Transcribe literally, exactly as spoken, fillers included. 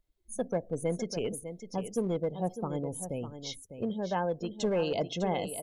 House of Representatives has delivered her final speech. In her valedictory address,